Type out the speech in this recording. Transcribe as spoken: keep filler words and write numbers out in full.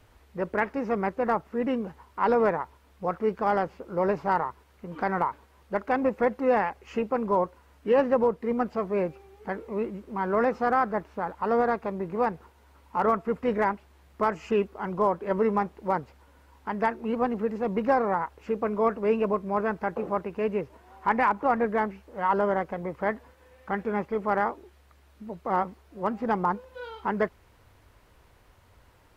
They practice a method of feeding aloe vera, what we call as lolesara in Kannada, that can be fed to a sheep and goat aged about three months of age. That we, my lolesara, that's uh, aloe vera, can be given around fifty grams per sheep and goat every month once. And that even if it is a bigger uh, sheep and goat weighing about more than thirty to forty kilograms, up to one hundred grams uh, aloe vera can be fed continuously for a, uh, once in a month. And the